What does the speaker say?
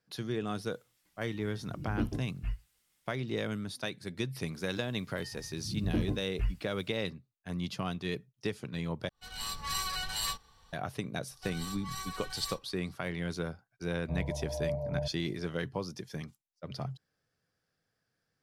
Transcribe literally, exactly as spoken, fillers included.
to realise that failure isn't a bad thing. Failure and mistakes are good things. They're learning processes. You know, they you go again and you try and do it differently or better. I think that's the thing. We, we've got to stop seeing failure as a as a negative thing, and actually is a very positive thing sometimes.